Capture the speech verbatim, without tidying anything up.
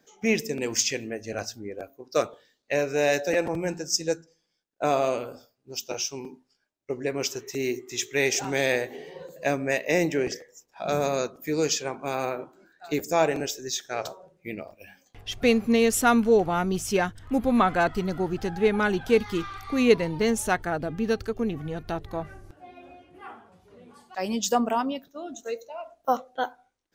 shpirtin e ushqen me gjëra të mira, kupton? Edhe ato janë momente të cilat uh, ndoshta shumë problemi është të ti ti shprehësh me me enjoy, uh, të fillosh uh, iftarin është diçka hynore. Shpendne e Sambova amisja mu pomaga ati negovите dve mali керки, кои еден ден сакаа да бидат како нивниот татко. Ka jeni çdo mbrëmje këtu, çdo iftar? Po, po.